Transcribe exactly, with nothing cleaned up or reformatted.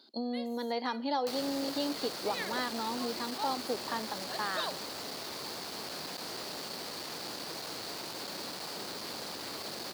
อืม มันเลยทำให้เรายิ่ง ยิ่งผิดหวังมากเนาะ มีทั้งความผูกพันต่าง ๆ